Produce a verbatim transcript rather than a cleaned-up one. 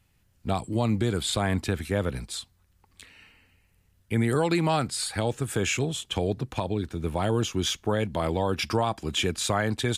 Not one bit of scientific evidence. In the early months, health officials told the public that the virus was spread by large droplets, yet scientists